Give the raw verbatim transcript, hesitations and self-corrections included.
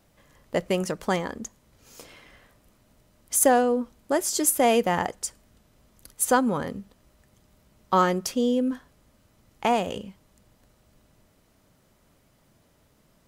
that things are planned. So let's just say that someone on team A